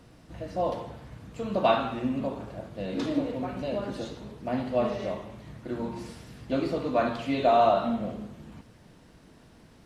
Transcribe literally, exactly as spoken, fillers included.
해서 좀 더 많이 느는 것 같아요. 네, 여기서 보면 네, 그죠. 많이 도와주죠. 네. 그리고 여기서도 많이 기회가 음.